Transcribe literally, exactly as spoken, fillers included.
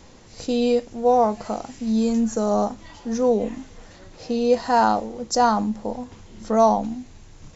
He walked in the room. He had jumped from